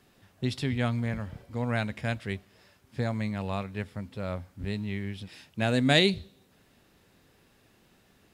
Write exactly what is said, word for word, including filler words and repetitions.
These two young men are going around the country filming a lot of different uh, venues. Now, they may